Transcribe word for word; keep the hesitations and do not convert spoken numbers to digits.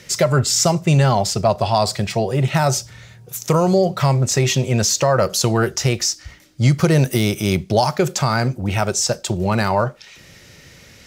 discovered something else about the Haas control. It has thermal compensation in a startup. So where it takes, you put in a, a block of time, we have it set to one hour.